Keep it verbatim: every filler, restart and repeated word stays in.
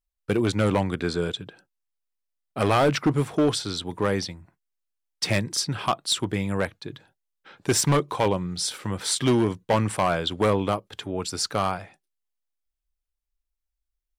but it was no longer deserted. A large group of horses were grazing. Tents and huts were being erected. The smoke columns from a slew of bonfires welled up towards the sky.